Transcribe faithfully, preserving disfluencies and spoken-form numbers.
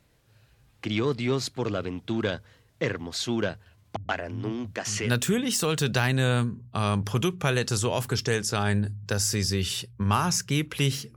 Crió Dios por la ventura, hermosura, para nunca ser. Natürlich sollte deine äh, Produktpalette so aufgestellt sein, dass sie sich maßgeblich